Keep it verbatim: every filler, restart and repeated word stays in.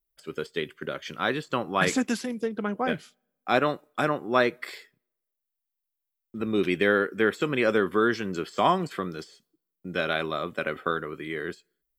with a stage production. I just don't like. I said the same thing to my wife. I don't. I don't like the movie. There, there are so many other versions of songs from this that I love that I've heard over the years.